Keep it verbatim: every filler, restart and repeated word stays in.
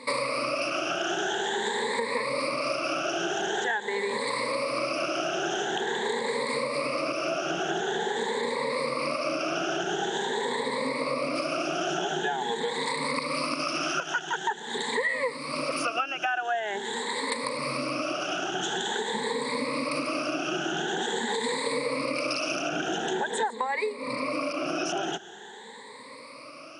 Good job, baby. Slow it down a little bit. It's the one that got away. What's up, buddy?